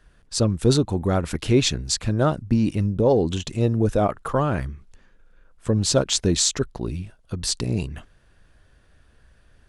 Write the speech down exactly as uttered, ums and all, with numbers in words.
Some physical gratifications cannot be indulged in without crime. From such they strictly abstain.